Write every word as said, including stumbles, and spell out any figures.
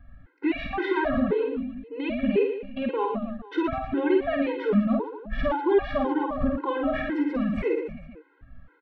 গ্রীষ্ম সাহায্যে নেকড়ে এবং ছোট ফ্লোরিকানের জন্য সফল সংরক্ষণ কর্মসূচি চলছে।